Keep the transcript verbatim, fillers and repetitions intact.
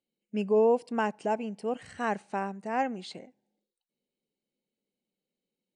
می گفت مطلب اینطور خرفهمتر میشه.